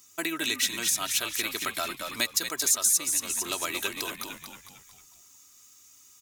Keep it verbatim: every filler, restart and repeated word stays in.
പരിപാടിയുടെ ലക്ഷ്യങ്ങൾ സാക്ഷാത്കരിക്കപ്പെട്ടാൽ മെച്ചപ്പെട്ട സസ്യ ഇനങ്ങൾക്കുള്ള വഴികൾ തുറക്കും.